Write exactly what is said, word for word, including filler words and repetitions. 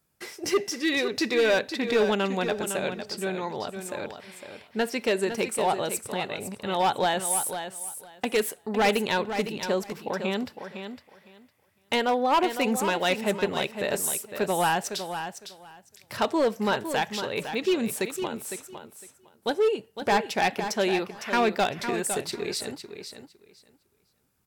to, to do to do a to, to do a one-on-one episode, to do a normal episode. And that's because it that's takes because a lot less planning, planning and a lot less, a lot less I guess, writing out the details beforehand. beforehand. And a lot of and things in my life have been like this, like this for the last for the last couple of months, couple of actually, months, maybe even six maybe months. Six months. Let me Let backtrack me and tell you how I got into this situation. situation.